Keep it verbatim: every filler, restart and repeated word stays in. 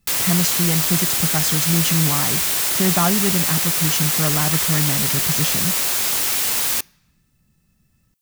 chemistry and physics professors nationwide to evaluate an application for a laboratory manager position.